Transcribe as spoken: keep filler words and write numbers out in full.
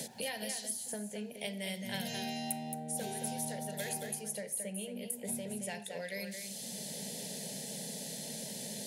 Yeah, that's just something. And then, um, so once you start the verse, once you start singing, it's the same exact order.